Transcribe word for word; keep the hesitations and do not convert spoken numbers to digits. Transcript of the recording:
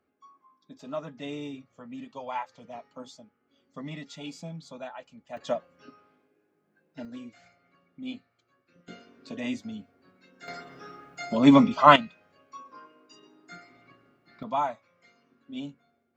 It's another day for me to go after that person, for me to chase him so that I can catch up and leave me, today's me. We'll leave him behind. Goodbye, me.